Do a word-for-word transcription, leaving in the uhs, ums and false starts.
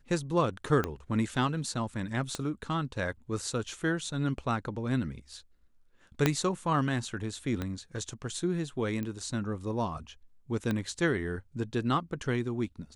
His blood curdled when he found himself in absolute contact with such fierce and implacable enemies. But he so far mastered his feelings as to pursue his way into the center of the lodge, with an exterior that did not betray the weakness.